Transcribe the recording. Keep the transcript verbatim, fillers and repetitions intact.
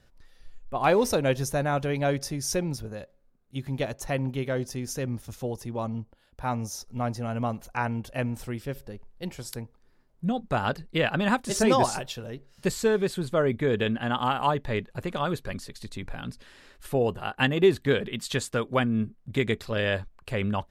But I also noticed they're now doing O two SIMs with it. You can get a ten gig O two SIM for forty-one pounds ninety-nine a month and M three fifty. Interesting. Not bad. Yeah, I mean, I have to it's say... It's not, this, actually. The service was very good, and, and I, I paid... I think I was paying sixty-two pounds for that, and it is good. It's just that when GigaClear came knocking